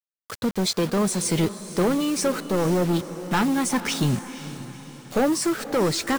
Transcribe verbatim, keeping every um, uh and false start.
クトとして動作する動認ソフト及び漫画作品。本ソフトを視覚